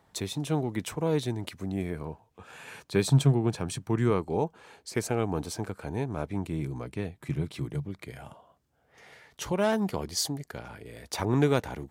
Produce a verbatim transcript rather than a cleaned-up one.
제 신청곡이 초라해지는 기분이에요. 제 신청곡은 잠시 보류하고 세상을 먼저 생각하는 마빈 게이 음악에 귀를 기울여 볼게요. 초라한 게 어디 있습니까? 예, 장르가 다르고